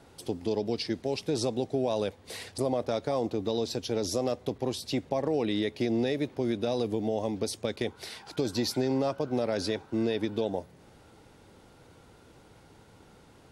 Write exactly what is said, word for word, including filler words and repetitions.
Вступ до робочої пошти заблокували. Зламати акаунти вдалося через занадто прості паролі, які не відповідали вимогам безпеки. Хто здійснив напад, наразі невідомо.